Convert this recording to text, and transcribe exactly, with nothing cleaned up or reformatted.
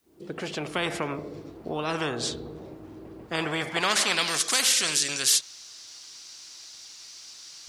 the Christian faith from all others. And we've been asking a number of questions in this